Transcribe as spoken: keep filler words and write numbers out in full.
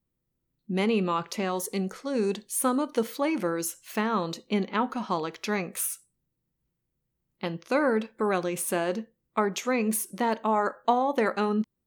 Many mocktails include some of the flavors found in alcoholic drinks. And third, Borelli said, are drinks that are all their own